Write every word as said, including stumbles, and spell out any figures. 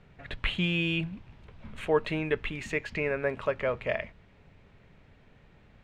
P fourteen to P sixteen and then click OK.